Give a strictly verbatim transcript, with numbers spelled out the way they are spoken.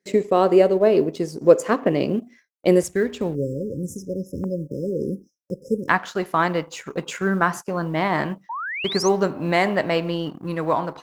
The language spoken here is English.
too far the other way, which is what's happening in the spiritual world, and this is what I found in Bali. I couldn't actually find a tr a true masculine man because all the men that made me, you know, were on the